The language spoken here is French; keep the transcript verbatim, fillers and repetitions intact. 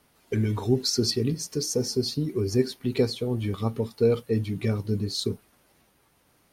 Le groupe socialiste s'associe aux explications du rapporteur et du garde des Sceaux.